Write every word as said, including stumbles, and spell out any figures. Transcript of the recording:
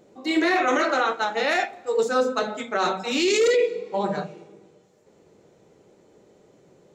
मुक्ति में रमण कराता है तो उसे उस पद की प्राप्ति हो जाती है।